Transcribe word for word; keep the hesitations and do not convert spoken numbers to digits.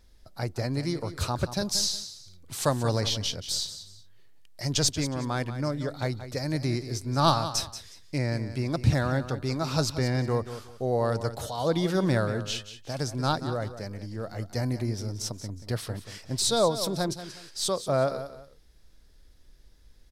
identity or competence from relationships. And just being reminded, no, your identity is not in being a parent or being a husband or, or the quality of your marriage. That is not your identity. Your identity is in something different. And so sometimes so uh,